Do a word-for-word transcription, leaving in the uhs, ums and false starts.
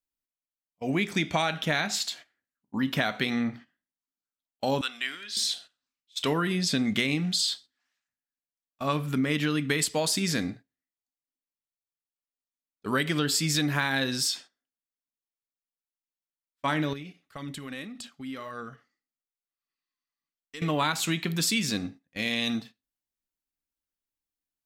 a weekly podcast recapping all the news, stories, and games of the Major League Baseball season. The regular season has finally come to an end. We are in the last week of the season, and